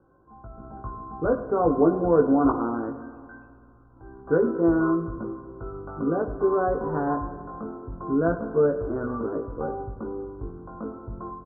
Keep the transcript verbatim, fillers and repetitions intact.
Let's draw one more and one eye. Straight down, left to right half, left foot and right foot.